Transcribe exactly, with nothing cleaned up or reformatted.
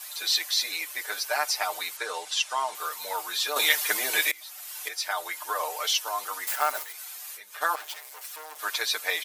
to succeed because that's how we build stronger, more resilient communities. It's how we grow a stronger economy, encouraging the full participation